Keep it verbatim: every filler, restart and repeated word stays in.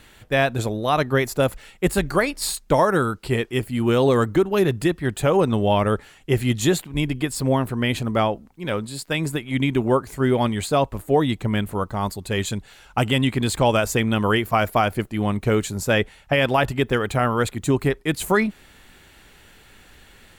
that. There's a lot of great stuff. It's a great starter kit, if you will, or a good way to dip your toe in the water if you just need to get some more information about, you know, just things that you need to work through on yourself before you come in for a consultation. Again, you can just call that same number, eight five five, five one, coach, and say, hey, I'd like to get their Retirement Rescue Toolkit. It's free.